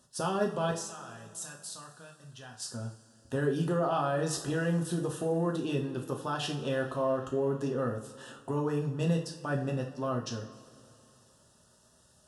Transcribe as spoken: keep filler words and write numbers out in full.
Side by side sat Sarka and Jaska, their eager eyes peering through the forward end of the flashing air car toward the earth, growing minute by minute larger.